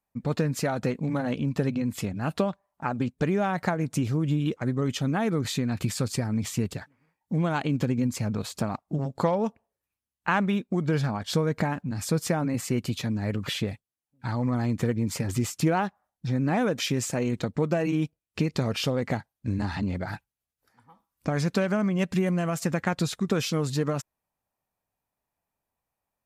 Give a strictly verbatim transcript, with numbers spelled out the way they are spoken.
potenciál tej umelej inteligencie na to, aby prilákali tých ľudí, aby boli čo najdlhšie na tých sociálnych sieťach. Umelá inteligencia dostala úkol, aby udržala človeka na sociálnej sieti čo najdlhšie. A umelá inteligencia zistila, že najlepšie sa jej to podarí, keď toho človeka nahnevá. Takže to je veľmi nepríjemné, vlastne takáto skutočnosť, že vlastne